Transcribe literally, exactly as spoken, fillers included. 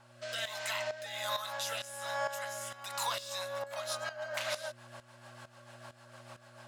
Goddamn undressing. The question, the question.